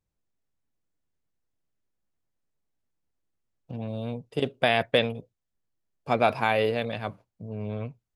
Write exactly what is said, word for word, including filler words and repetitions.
อืมที่แปลเป็นภาษาไทยใช่ไหมครับอืม